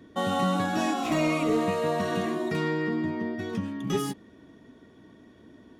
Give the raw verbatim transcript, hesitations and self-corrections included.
Complicated.